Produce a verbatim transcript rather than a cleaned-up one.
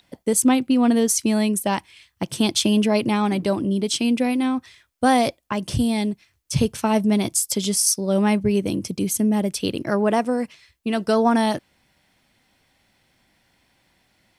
this might be one of those feelings that I can't change right now and I don't need to change right now, but I can take five minutes to just slow my breathing, to do some meditating or whatever, you know, go on a